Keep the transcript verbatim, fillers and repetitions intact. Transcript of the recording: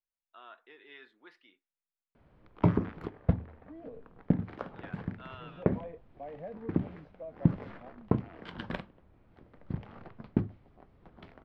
Uh, it is whiskey. Really? Yeah. Uh, my, my head was really stuck on the mountain.